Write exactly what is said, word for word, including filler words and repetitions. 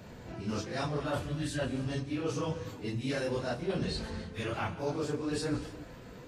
Y nos creamos las sonrisas de un mentiroso en día de votaciones, pero tampoco se puede ser